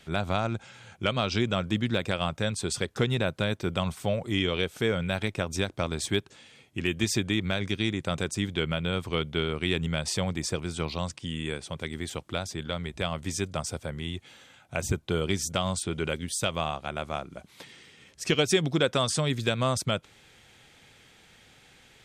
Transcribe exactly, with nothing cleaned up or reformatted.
Laval. L'homme âgé, dans le début de la quarantaine, se serait cogné la tête dans le fond et aurait fait un arrêt cardiaque par la suite. Il est décédé malgré les tentatives de manœuvre de réanimation des services d'urgence qui sont arrivés sur place et l'homme était en visite dans sa famille à cette résidence de la rue Savard à Laval. Ce qui retient beaucoup d'attention, évidemment, ce matin,